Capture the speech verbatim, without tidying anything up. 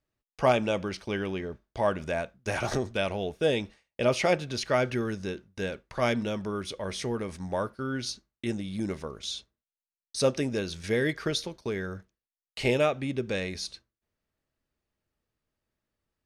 prime numbers clearly are part of that, that, that whole thing. And I was trying to describe to her that, that prime numbers are sort of markers in the universe, something that is very crystal clear, cannot be debased,